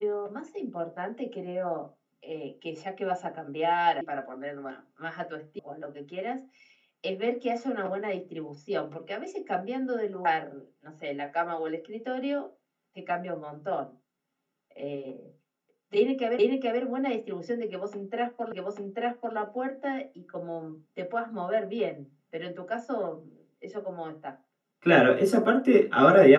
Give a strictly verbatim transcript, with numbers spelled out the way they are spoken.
Lo más importante creo, eh, que ya que vas a cambiar para poner, bueno, más a tu estilo o lo que quieras, es ver que haya una buena distribución, porque a veces cambiando de lugar, no sé, la cama o el escritorio, te cambia un montón. Eh, tiene que haber, tiene que haber buena distribución de que vos entrás por, que vos entrás por la puerta y como te puedas mover bien. Pero en tu caso, ¿eso cómo está? Claro, esa parte ahora, digamos,